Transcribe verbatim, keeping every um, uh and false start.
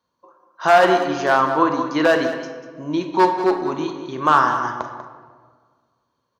hari ijambo rigira riti, ni koko uri Imana.